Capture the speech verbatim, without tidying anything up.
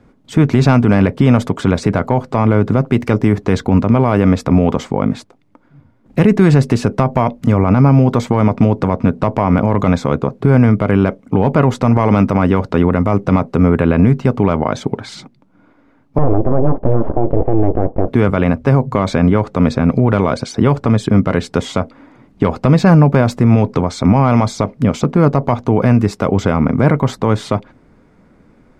Syyt lisääntyneille kiinnostukselle sitä kohtaan löytyvät pitkälti yhteiskuntamme laajemmista muutosvoimista. Erityisesti se tapa, jolla nämä muutosvoimat muuttavat nyt tapaamme organisoitua työn ympärille, luo perustan valmentavan johtajuuden välttämättömyydelle nyt ja tulevaisuudessa. Valmentava johtajuus onkin ennen kaikkea työväline tehokkaaseen johtamiseen uudenlaisessa johtamisympäristössä, johtamiseen nopeasti muuttuvassa maailmassa, jossa työ tapahtuu entistä useammin verkostoissa